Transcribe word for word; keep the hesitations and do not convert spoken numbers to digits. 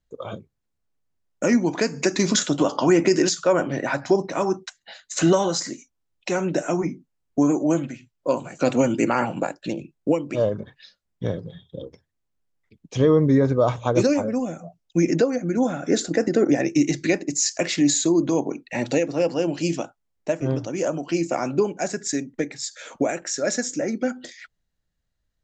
ايوه بجد، ده فرصه تبقى قويه جدا، لسه كمان هتورك اوت فلawlessly، جامده قوي. ويمبي، اوه ماي جاد، ويمبي معاهم بقى اثنين، ويمبي يعني يعني يعني تري ويمبي دي هتبقى احلى حاجه في يقدروا حياتي. يعملوها، ويقدروا يعملوها يا اسطى بجد، يقدروا يعني بجد. اتس اكشلي سو دوبل يعني، بطريقه بطريقه بطريقه مخيفه، تعرف مم. بطريقه مخيفه. عندهم اسيتس بيكس واكس اسيتس لعيبه